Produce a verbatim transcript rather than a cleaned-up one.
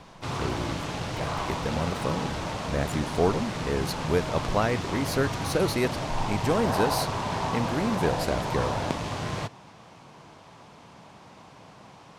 Got to get them on the phone. Matthew Fordham is with Applied Research Associates. He joins us in Greenville, South Carolina.